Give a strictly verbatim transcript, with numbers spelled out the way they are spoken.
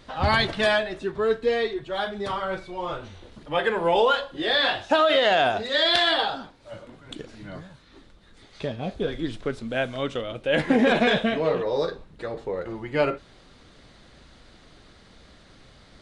All right, Ken, it's your birthday. You're driving the R S one. Am I gonna roll it? Yes. Hell yeah. Yeah. Ken, I feel like you just put some bad mojo out there. You want to roll it? Go for it. Ooh, we got to.